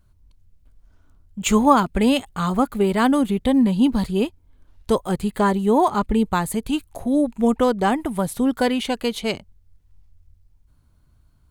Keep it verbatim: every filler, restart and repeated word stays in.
જો આપણે આવકવેરાનું રીટર્ન નહીં ભરીએ તો અધિકારીઓ આપણી પાસેથી ખૂબ મોટો દંડ વસૂલ કરી શકે છે.